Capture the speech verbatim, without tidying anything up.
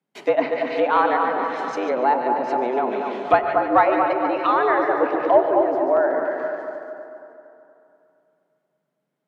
The, the honor, see, you're laughing because some of you know me, but, right, the, the honor is that we can open His Word